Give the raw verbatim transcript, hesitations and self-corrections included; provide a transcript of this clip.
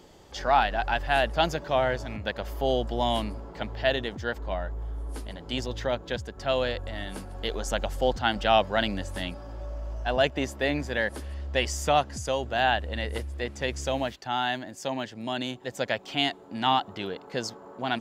tried. I've had tons of cars and like a full-blown competitive drift car and a diesel truck just to tow it, and it was like a full-time job running this thing. I like these things that are, they suck so bad, and it, it, it takes so much time and so much money. It's like I can't not do it, because when I'm